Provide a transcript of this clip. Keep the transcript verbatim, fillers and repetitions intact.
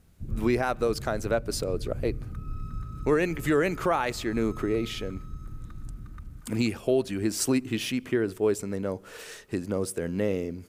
we have those kinds of episodes, right? We're in, if you're in Christ, you're a new creation. And he holds you. His, sleep, his sheep hear his voice and they know he knows their name.